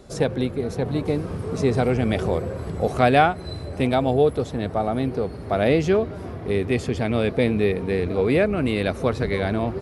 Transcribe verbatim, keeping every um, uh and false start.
se, aplique, se apliquen y se desarrollen mejor. Ojalá tengamos votos en el Parlamento para ello, eh, de eso ya no depende del gobierno ni de la fuerza que ganó